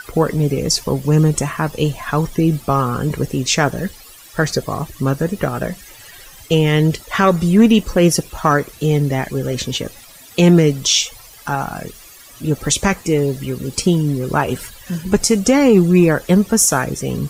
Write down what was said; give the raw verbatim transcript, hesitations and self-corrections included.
important it is for women to have a healthy bond with each other, first of all, mother to daughter, and how beauty plays a part in that relationship. Image, uh, your perspective, your routine, your life. Mm-hmm. But today we are emphasizing